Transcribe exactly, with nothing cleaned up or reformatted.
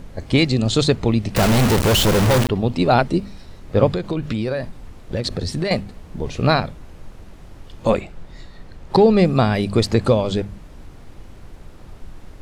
Saccheggi, non so se politicamente fossero molto motivati, però per colpire l'ex presidente Bolsonaro. Poi, come mai queste cose?